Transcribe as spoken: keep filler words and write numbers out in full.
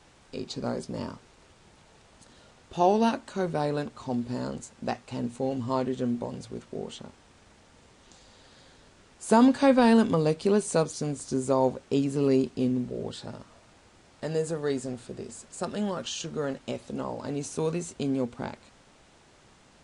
each of those now. Polar covalent compounds that can form hydrogen bonds with water. Some covalent molecular substances dissolve easily in water, and there's a reason for this. Something like sugar and ethanol, and you saw this in your prac.